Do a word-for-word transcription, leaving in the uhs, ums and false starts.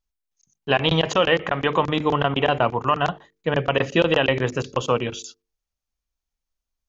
la Niña Chole cambió conmigo una mirada burlona que me pareció de alegres desposorios.